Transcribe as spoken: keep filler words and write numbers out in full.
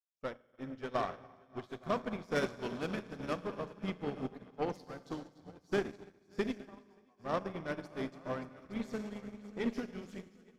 in July, which the company says will limit the number of people who can host rentals in the city. City councils around the United States are increasingly introducing